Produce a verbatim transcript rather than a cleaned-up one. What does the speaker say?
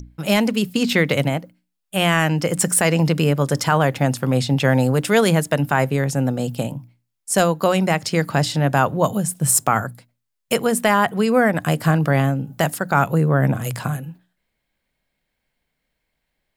and to be featured in it. And it's exciting to be able to tell our transformation journey, which really has been five years in the making. So going back to your question about what was the spark, it was that we were an icon brand that forgot we were an icon.